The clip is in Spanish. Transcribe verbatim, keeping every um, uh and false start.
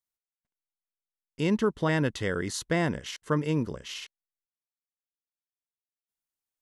Interplanetary Spanish from English.